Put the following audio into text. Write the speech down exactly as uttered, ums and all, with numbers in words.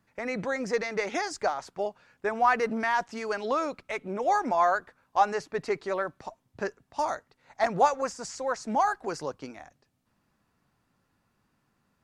and he brings it into his gospel, then why did Matthew and Luke ignore Mark on this particular p- part? And what was the source Mark was looking at?